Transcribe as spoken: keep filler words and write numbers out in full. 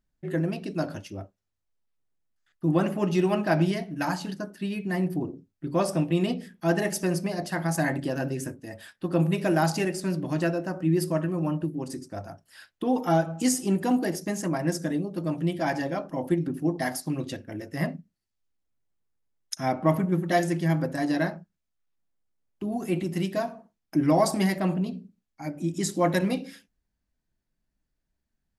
करने में कितना खर्च हुआ। तो वन फोर जीरो वन का भी है, लास्ट ईयर था three eight nine four, because company ने अदर एक्सपेंस में अच्छा खासा ऐड किया था, देख सकते हैं। तो कंपनी का लास्ट ईयर एक्सपेंस बहुत ज्यादा था, प्रीवियस क्वार्टर में वन टू फोर सिक्स का था। तो आ, इस इनकम को एक्सपेंस से माइनस करेंगे तो कंपनी का आ जाएगा प्रॉफिट बिफोर टैक्स को हम लोग चेक कर लेते हैं। प्रॉफिट बिफोर टैक्स देखिए यहाँ बताया जा रहा है टू एटी थ्री का लॉस में है कंपनी अब इस क्वार्टर में,